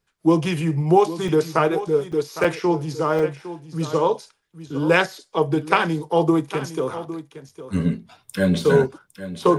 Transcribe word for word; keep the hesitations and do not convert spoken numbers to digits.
will give you mostly the side the, the sexual desired results, less of the tanning, although it can still happen. Mm-hmm. And so, and so